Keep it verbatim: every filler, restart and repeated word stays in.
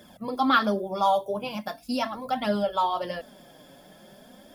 มึงก็มาลงรอกูเนี่ยไงแต่เที่ยงแล้วมึงก็เดินรอไปเลย